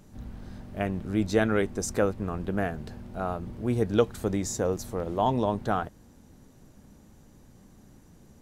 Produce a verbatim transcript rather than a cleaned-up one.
and regenerate the skeleton on demand. Um, we had looked for these cells for a long, long time.